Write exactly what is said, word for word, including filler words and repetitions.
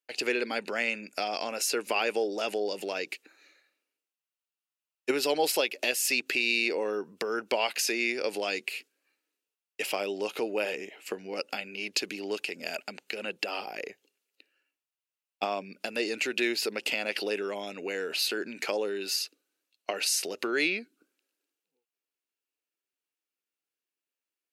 activated in my brain uh, on a survival level of like, it was almost like S C P or Bird Boxy of like, if I look away from what I need to be looking at, I'm gonna die. Um, and they introduce a mechanic later on where certain colors are slippery.